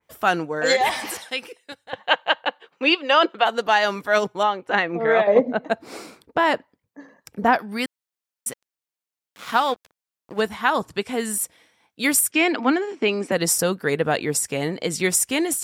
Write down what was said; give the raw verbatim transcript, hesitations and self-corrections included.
fun word. Yeah. It's like we've known about the biome for a long time, girl. Right. But that really helps with health because your skin, one of the things that is so great about your skin is your skin is